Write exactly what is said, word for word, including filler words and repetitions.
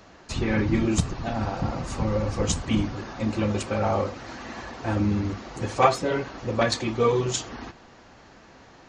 here used uh, for, for speed in kilometers per hour. Um, the faster the bicycle goes,